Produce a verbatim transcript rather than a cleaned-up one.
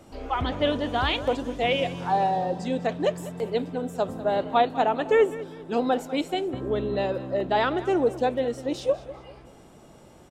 وعملت له ديزاين البروجكت بتاعي جيو تكنكس الانفلونس اوف بايل بارامترز اللي هم السبيسنج والدايمتر والسلاب دينس ريشيو